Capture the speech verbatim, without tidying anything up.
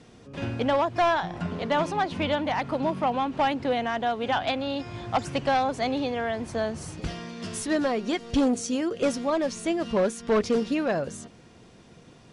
In the water, there was so much freedom that I could move from one point to another without any obstacles, any hindrances. Swimmer Yip Ping Siu is one of Singapore's sporting heroes.